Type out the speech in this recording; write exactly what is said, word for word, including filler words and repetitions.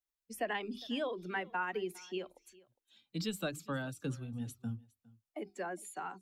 You said, I'm healed. My body's healed. It just sucks for us because we miss them. It does suck.